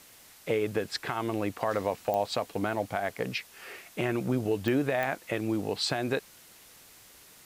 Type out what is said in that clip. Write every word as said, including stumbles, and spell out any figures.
aid that's commonly part of a fall supplemental package. And we will do that, and we will send it